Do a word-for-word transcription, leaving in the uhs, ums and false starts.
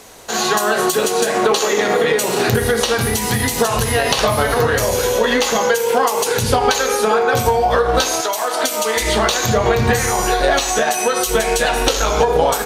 Just check the way it feels. If it's uneasy, you probably ain't coming real. Where you coming from? Some of the sun, the moon, earth, the stars, cause we ain't trying to dumb it down. F that, respect, that's the number one.